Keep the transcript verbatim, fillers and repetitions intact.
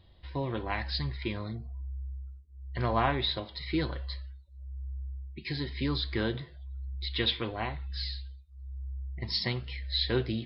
for a relaxing feeling and allow yourself to feel it, because it feels good to just relax and sink so deep